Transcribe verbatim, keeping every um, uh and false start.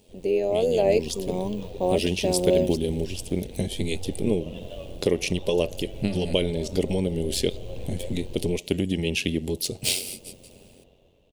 They all like long, hot а женщины showers. Стали более мужественны. Офигеть. Типа, ну, короче, неполадки mm-hmm. глобальные с гормонами у всех. Офигеть. Потому что люди меньше ебутся.